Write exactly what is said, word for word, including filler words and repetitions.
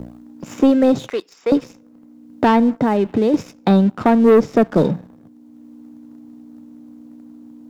Simei Street six, Tan Thai Place and Conway Circle.